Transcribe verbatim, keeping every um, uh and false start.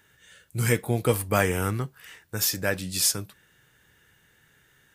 no recôncavo baiano, na cidade de Santo